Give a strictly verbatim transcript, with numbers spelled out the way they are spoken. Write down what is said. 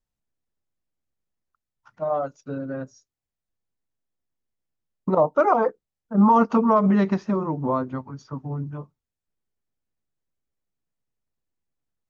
Grazie, Alessio. No, però è, è molto probabile che sia uruguagio a questo punto.